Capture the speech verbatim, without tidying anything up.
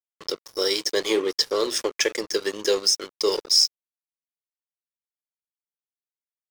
the plate when he returned from checking the windows and doors.